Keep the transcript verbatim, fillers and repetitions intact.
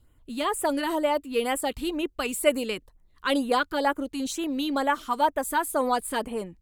या संग्रहालयात येण्यासाठी मी पैसे दिलेत आणि या कलाकृतींशी मी मला हवा तसा संवाद साधेन.